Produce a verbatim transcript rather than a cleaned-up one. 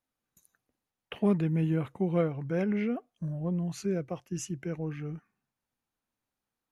Trois des meilleurs coureurs belges ont renoncé à participer aux Jeux.